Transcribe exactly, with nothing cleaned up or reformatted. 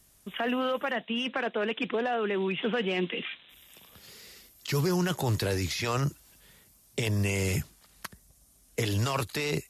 Un saludo para ti y para todo el equipo de la W y sus oyentes. Yo veo una contradicción en eh, el norte